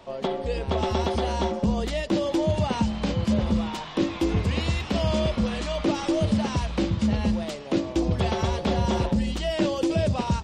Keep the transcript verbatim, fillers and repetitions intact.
¿Qué pasa? Oye, ¿cómo va? ¿Cómo va? Rico, bueno pa' gozar. Bueno. Mulata, brille o llueva.